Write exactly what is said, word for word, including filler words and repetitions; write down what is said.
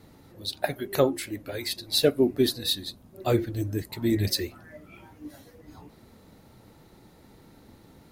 was agriculturally based and several businesses opened in the community.